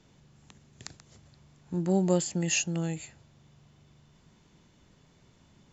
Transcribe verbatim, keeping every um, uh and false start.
буба смешной